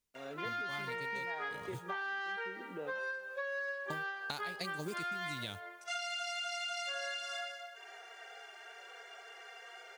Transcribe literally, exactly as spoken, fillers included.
Ờ, nhất là qua thì cái đợt là tuyệt vọng cái thứ cũng được. À anh anh có biết cái phim gì nhỉ?